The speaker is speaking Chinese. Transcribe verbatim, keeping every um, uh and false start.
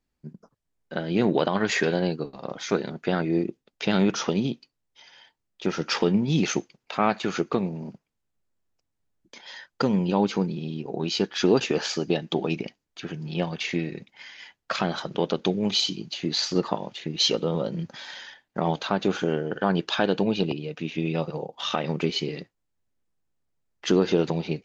呃，因为我当时学的那个摄影偏向于偏向于纯艺，就是纯艺术，它就是更更要求你有一些哲学思辨多一点，就是你要去看很多的东西，去思考，去写论文，然后它就是让你拍的东西里也必须要有含有这些哲学的东西